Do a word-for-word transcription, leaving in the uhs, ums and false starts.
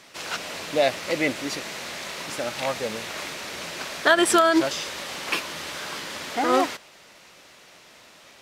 Yeah, Edwin, this is, this is a hard one. Not this one. Oh.